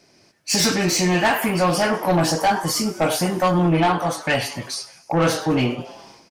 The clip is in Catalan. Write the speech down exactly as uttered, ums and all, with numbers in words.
Se subvencionarà fins al zero coma setanta-cinc per cent del nominal dels préstecs corresponent.